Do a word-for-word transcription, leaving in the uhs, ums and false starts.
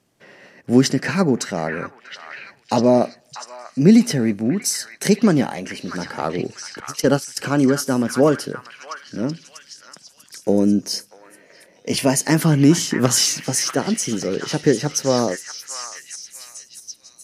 wo ich eine Cargo trage. Aber Military Boots trägt man ja eigentlich mit einer Cargo. Das ist ja das, was Kanye West damals wollte. Ne? Und ich weiß einfach nicht, was ich, was ich da anziehen soll. Ich habe ja, ich habe zwar